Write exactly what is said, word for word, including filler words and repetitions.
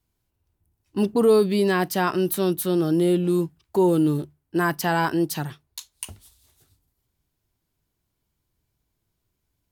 Mkpụrụ obi na-acha ntụ ntụ nọ n'elu koonu na-achara nchara.